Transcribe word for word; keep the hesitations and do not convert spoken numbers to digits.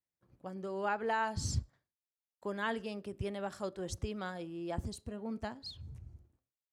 Cuando hablas con alguien que tiene baja autoestima y haces preguntas,